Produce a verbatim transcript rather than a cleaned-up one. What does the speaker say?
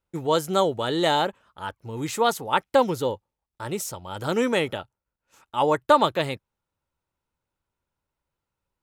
वजनां उबारल्यार आत्मविश्वास वाडटा म्हजो आनी समाधानूय मेळटा. आवडटा म्हाका हें.